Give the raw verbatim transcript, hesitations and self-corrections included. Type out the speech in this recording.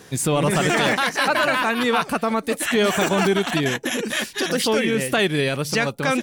に座らされて畑田さんには固まって机を囲んでるっていうちょっと一人、ね、そういうスタイルでやらせてもらってます。若干